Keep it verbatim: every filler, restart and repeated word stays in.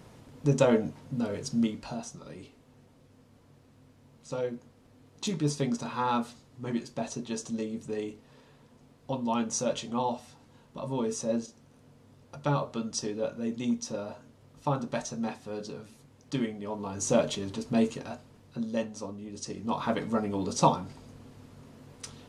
they don't know it's me personally. So, dubious things to have. Maybe it's better just to leave the online searching off. But I've always said about Ubuntu that they need to find a better method of doing the online searches. Just make it a, a lens on Unity, not have it running all the time.